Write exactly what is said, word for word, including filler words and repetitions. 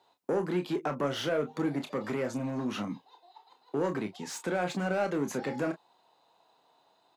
Огрики обожают прыгать по грязным лужам. Огрики страшно радуются, когда